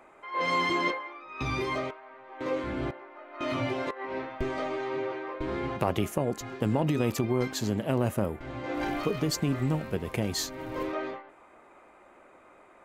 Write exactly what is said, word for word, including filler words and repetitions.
By default, the modulator works as an L F O, but this need not be the case.